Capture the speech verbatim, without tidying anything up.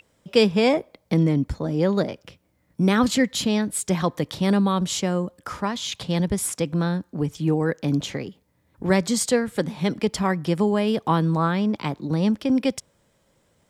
Take a hit and then play a lick. Now's your chance to help the Canna Mom Show crush cannabis stigma with your entry. Register for the Hemp Guitar giveaway online at Lambkin Guitar.